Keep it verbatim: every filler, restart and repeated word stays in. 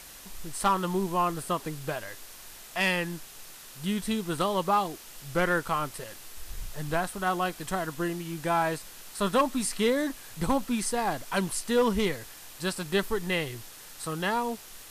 It's time to move on to something better. And YouTube is all about better content. And that's what I like to try to bring to you guys. So don't be scared. Don't be sad. I'm still here. Just a different name. So now,